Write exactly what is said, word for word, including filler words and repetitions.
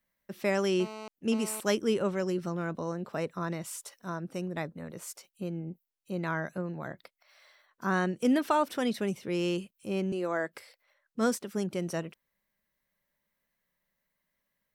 fairly, maybe slightly overly vulnerable and quite honest um, thing that I've noticed in in our own work. Um, in the fall of twenty twenty-three in New York, most of LinkedIn's editors